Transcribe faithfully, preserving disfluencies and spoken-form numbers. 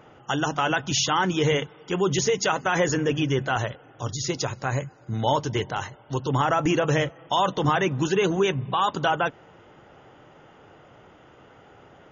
अल्लाह ताला की शान यह है कि वो जिसे चाहता है जिंदगी देता है और जिसे चाहता है मौत देता है। वो तुम्हारा भी रब है और तुम्हारे गुजरे हुए बाप दादा